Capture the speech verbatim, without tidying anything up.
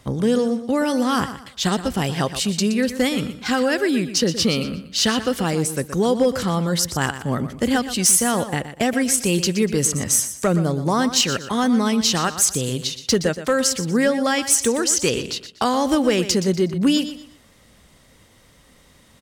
A little or a lot, Shopify helps you do your thing, however you cha-ching. Shopify is the global commerce platform that helps you sell at every stage of your business. From the launch your online shop stage to the first real-life store stage, all the way to the did we...